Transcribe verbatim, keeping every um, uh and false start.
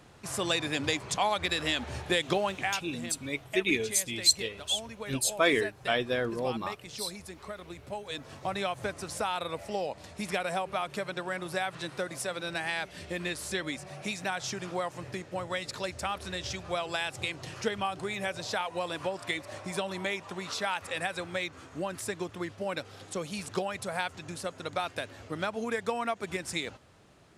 Isolated him. They've targeted him. They're going after him. Teens make videos these days, inspired by their role models. Making sure he's incredibly potent on the offensive side of the floor. He's got to help out Kevin Durant, who's averaging thirty-seven and a half in this series. He's not shooting well from three-point range. Klay Thompson didn't shoot well last game. Draymond Green hasn't shot well in both games. He's only made three shots and hasn't made one single three-pointer. So he's going to have to do something about that. Remember who they're going up against here.